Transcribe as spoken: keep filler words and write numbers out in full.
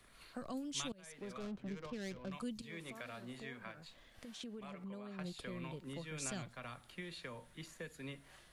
Her own choice was going to be carried a good deal farther for her than she would have knowingly carried it for herself.